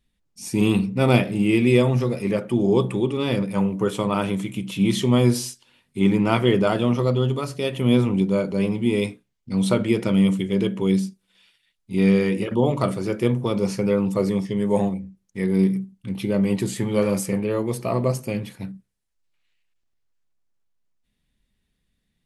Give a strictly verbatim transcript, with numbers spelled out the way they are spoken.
Sim, não, né? E ele é um jogador, ele atuou tudo, né? É um personagem fictício, mas ele na verdade é um jogador de basquete mesmo, de, da, da N B A. Eu não sabia também, eu fui ver depois. E é, e é bom, cara. Fazia tempo que o Adam Sandler não fazia um filme bom. Ele- antigamente os filmes do Adam Sandler eu gostava bastante, cara.